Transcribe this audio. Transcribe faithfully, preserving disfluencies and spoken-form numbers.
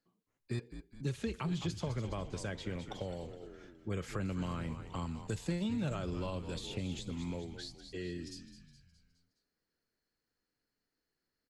it, the thing, I was just talking about this actually on a call with a friend of mine. Um, the thing that I love that's changed the most is